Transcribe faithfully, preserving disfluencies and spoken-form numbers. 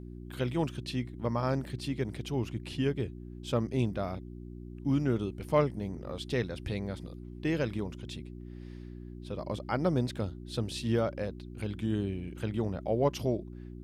religionskritik var meget en kritik af den katolske kirke, som en, der udnyttede befolkningen og stjal deres penge og sådan noget. Det er religionskritik. Så der er også andre mennesker, som siger, at religi- religion er overtro,